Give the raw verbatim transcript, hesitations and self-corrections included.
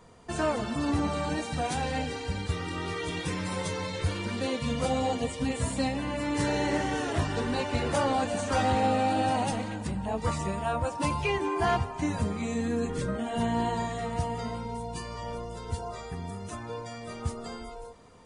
So the moon is bright, baby, roll, let's listen, to make it all just right. And I wish that I was making love to you tonight.